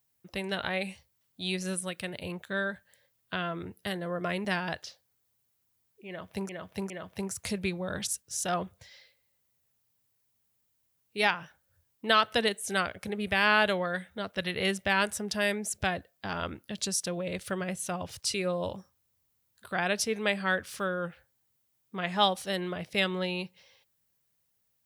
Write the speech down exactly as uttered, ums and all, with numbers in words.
something that I use as like an anchor um, and a reminder that, you know, things, you know, things, you know, things could be worse. So yeah, not that it's not going to be bad or not that it is bad sometimes, but um, it's just a way for myself to feel gratitude in my heart for my health and my family